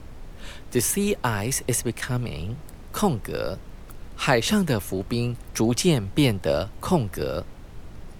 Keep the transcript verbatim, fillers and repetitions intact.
The sea ice is becoming 空格，海上的浮冰逐渐变得空格。